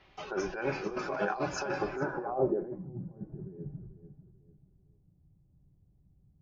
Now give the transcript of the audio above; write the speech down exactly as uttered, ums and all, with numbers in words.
Der Präsident wird für eine Amtszeit von fünf Jahren direkt vom Volk gewählt.